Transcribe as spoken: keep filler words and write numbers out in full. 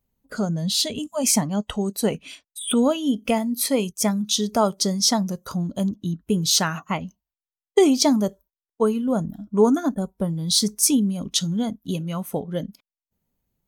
可能是因为想要脱罪，所以干脆将知道真相的童恩一并杀害。对于这样的推论呢，罗纳德本人是既没有承认也没有否认。